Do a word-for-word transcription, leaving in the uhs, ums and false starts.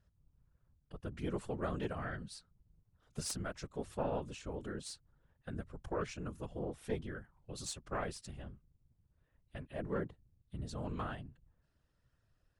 But the beautiful rounded arms, the symmetrical fall of the shoulders, and the proportion of the whole figure was a surprise to him, and Edward, in his own mind,